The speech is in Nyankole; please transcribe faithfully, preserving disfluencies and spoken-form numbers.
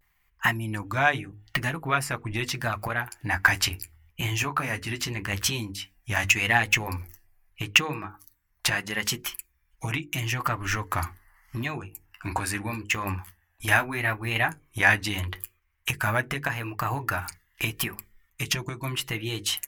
amaino gaayo tigarikubaasa kugira eki gakora na kakye. Enjoka yagira ekiniga kingi yacwera aha kyoma. Ekyoma kyagira kiti, ori enjoka bujoka, nyowe nkozirwe omu kyoma. Yabwerabwera yagenda. Ekaba tekahemuka hoga etyo ekyokwega omu kitebyo eki